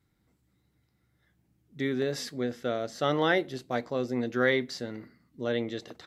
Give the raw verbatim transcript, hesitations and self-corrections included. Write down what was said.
do this with uh, sunlight just by closing the drapes and letting just a